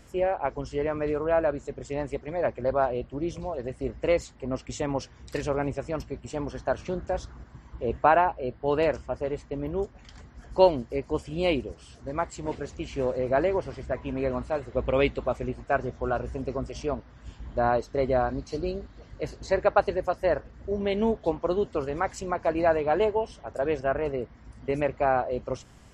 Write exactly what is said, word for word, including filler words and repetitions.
a Consellería de Medio Rural, a Vicepresidencia Primeira, que leva eh, turismo, é dicir, tres que nos quixemos, tres organizacións que quixemos estar xuntas eh, para eh, poder facer este menú con eh, cociñeiros de máximo prestixio eh, galegos. Hoxe está aquí Miguel González, que aproveito para felicitarlle pola recente concesión da estrella Michelin. É ser capaces de facer un menú con produtos de máxima calidade galegos a través da rede de Merca eh,